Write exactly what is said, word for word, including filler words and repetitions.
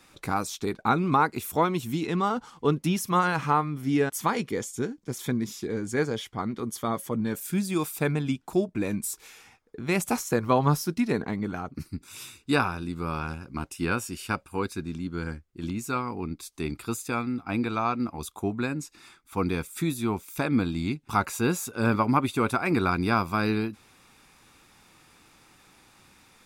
Cast steht an. Marc, ich freue mich wie immer und diesmal haben wir zwei Gäste. Das finde ich äh, sehr, sehr spannend und zwar von der Physio Family Koblenz. Wer ist das denn? Warum hast du die denn eingeladen? Ja, lieber Matthias, ich habe heute die liebe Elisa und den Christian eingeladen aus Koblenz von der Physio Family Praxis. Äh, warum habe ich die heute eingeladen? Ja, weil